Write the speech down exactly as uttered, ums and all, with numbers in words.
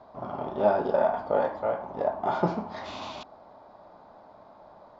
uh ya ya correct correct ya